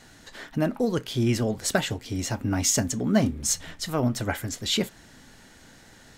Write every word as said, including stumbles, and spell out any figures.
And then all the keys, all the special keys, have nice sensible names. So if I want to reference the shift